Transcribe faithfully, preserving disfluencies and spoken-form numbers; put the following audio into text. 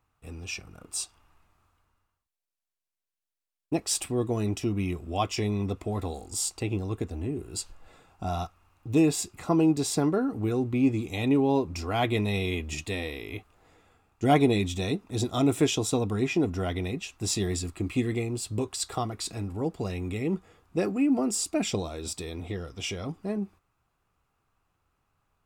in the show notes. Next, we're going to be watching the portals, taking a look at the news. Uh, this coming December will be the annual Dragon Age Day. Dragon Age Day is an unofficial celebration of Dragon Age, the series of computer games, books, comics, and role-playing game that we once specialized in here at the show, and